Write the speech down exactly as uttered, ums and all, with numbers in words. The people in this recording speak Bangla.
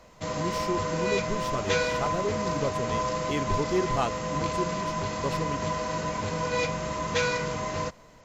উনিশশো ঊননব্বই সালের সাধারণ নির্বাচনে এর ভোটের ভাগ ঊনচল্লিশ দশমিক